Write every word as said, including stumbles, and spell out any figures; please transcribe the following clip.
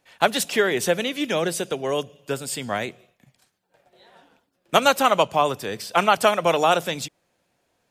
I'm just curious. Have any of you noticed that the world doesn't seem right? I'm not talking about politics. I'm not talking about a lot of things.